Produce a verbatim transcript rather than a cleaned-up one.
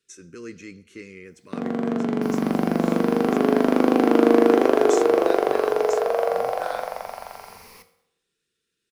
and Billie Jean King against Bobby Riggs.